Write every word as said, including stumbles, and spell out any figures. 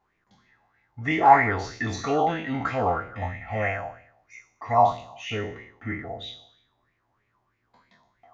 The iris is golden in color and have cross-shaped pupils.